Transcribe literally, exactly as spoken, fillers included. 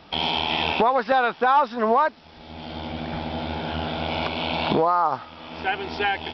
What was that, a thousand what? Wow. Seven seconds.